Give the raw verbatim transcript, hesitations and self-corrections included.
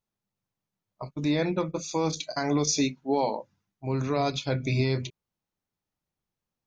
Up to the end of the First Anglo-Sikh War, Mulraj had behaved